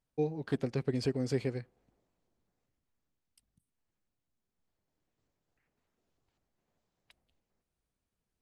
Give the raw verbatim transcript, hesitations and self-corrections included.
¿O, o qué tal tu experiencia con ese jefe?